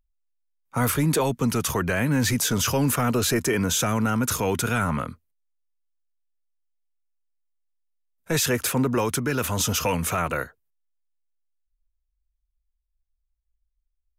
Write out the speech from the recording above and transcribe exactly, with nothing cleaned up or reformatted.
Haar vriend opent het gordijn en ziet zijn schoonvader zitten in een sauna met grote ramen. Hij schrikt van de blote billen van zijn schoonvader.